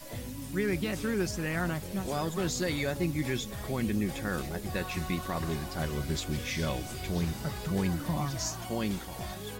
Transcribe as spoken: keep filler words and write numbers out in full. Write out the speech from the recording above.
really get through this today, aren't I? Well, I was going to say, you. I think you just coined a new term. I think that should be probably the title of this week's show. Toying, toying cars. Toying cars.